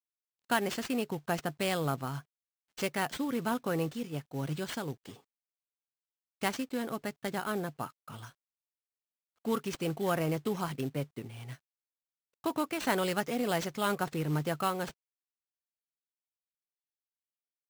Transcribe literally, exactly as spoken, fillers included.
kannessa sinikukkaista pellavaa sekä suuri valkoinen kirjekuori, jossa luki: Käsityön opettaja Anna Pakkala. Kurkistin kuoreen ja tuhahdin pettyneenä. Koko kesän olivat erilaiset lankafirmat ja kangas